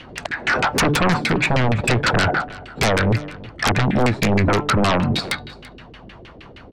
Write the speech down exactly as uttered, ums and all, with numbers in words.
For tasks switching in particular, though, I don't use the invoke commands.